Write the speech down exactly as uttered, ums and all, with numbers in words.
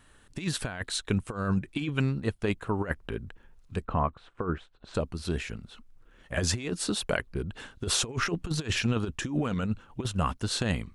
These facts confirmed even if they corrected Lecoq's first suppositions. As he had suspected, the social position of the two women was not the same.